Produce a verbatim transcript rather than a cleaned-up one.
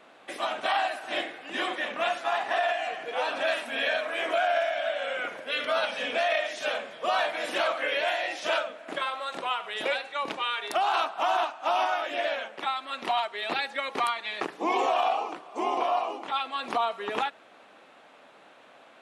Fantastic! You can brush my hair, undress me everywhere. Imagination, life is your creation. Come on, Barbie, let's go party. Ha ha ha, yeah. Come on, Barbie, let's go party. Whoa, whoa. Come on, Barbie, let's.